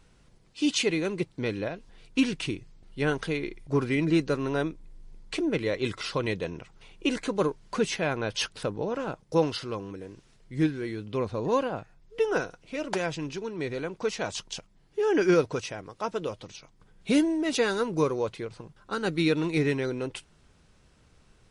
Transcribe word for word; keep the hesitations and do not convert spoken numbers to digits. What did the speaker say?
Hiç yerigem gitmeliler. İlki, yani Gurdin liderinin kim bilýär ilki şo nedendir. İlki bir köçäňe çyksa bora, goňşularyň bilen yüz we yüz dursa bora, diňe her beşinji gün meselem köçä çykjak. Ýöne öl köçäme gapyda oturjak. Hemme jaňam görüp oturýarsyň. Ana biriniň edeneginden tut.